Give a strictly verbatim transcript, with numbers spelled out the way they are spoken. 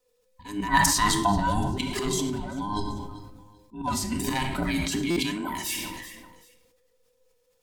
And that says below because you love. Wasn't that great to begin with?